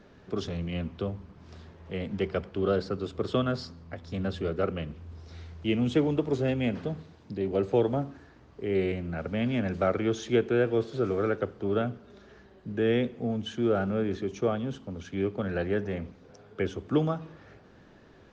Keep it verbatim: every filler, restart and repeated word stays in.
procedimiento eh, de captura de estas dos personas aquí en la ciudad de Armenia. Y en un segundo procedimiento, de igual forma, eh, en Armenia, en el barrio siete de agosto, se logra la captura de un ciudadano de dieciocho años, conocido con el alias de Peso Pluma,